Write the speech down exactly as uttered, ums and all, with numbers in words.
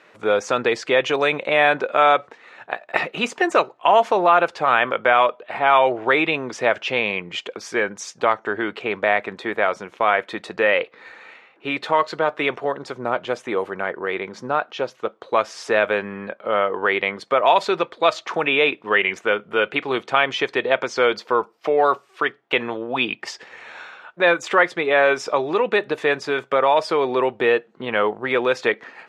the Sunday scheduling, and uh, he spends an awful lot of time about how ratings have changed since Doctor Who came back in two thousand five to today. He talks about the importance of not just the overnight ratings, not just the plus seven uh, ratings, but also the plus twenty-eight ratings, the, the people who've time-shifted episodes for four freaking weeks. That strikes me as a little bit defensive, but also a little bit, you know, realistic.